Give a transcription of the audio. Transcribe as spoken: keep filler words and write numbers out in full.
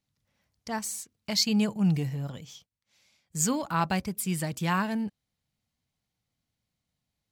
Das erschien ihr ungehörig. So arbeitet sie seit Jahren